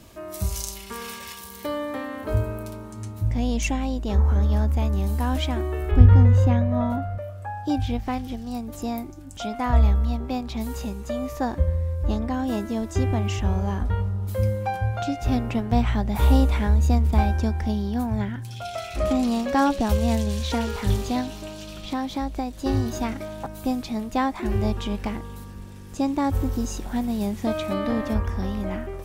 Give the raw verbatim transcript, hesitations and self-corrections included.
可以刷一点黄油在年糕上，会更香哦。一直翻着面煎，直到两面变成浅金色，年糕也就基本熟了。之前准备好的黑糖现在就可以用啦。在年糕表面淋上糖浆，稍稍再煎一下，变成焦糖的质感，煎到自己喜欢的颜色程度就可以啦。